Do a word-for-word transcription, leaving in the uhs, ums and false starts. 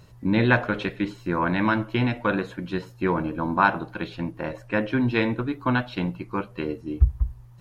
Nella crocefissione mantiene quelle suggestioni lombardo-trecentesche aggiungendovi con accenti cortesi.